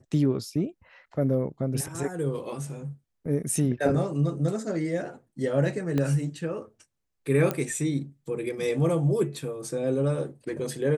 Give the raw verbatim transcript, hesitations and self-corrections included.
activos, ¿sí? Cuando, cuando estás, en- Claro, o sea, eh, sí, mira, cuando, no, no, no lo sabía y ahora que me lo has dicho, creo que sí, porque me demoro mucho, o sea, a la hora de conciliar